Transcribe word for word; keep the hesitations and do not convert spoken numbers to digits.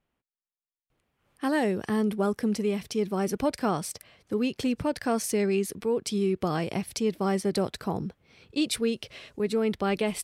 Hello and welcome to the F T Advisor podcast, the weekly podcast series brought to you by F T advisor dot com. Each week, we're joined by a guest